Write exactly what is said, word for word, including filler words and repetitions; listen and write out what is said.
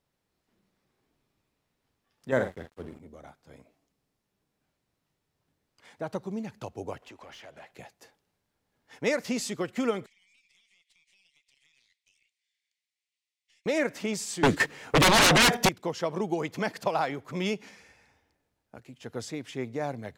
Gyerekek vagyunk mi, barátaim. De hát akkor minek tapogatjuk a sebeket? Miért hisszük, hogy külön... Miért hisszük, hogy a legtitkosabb rugóit megtaláljuk mi, akik csak a szépség gyermek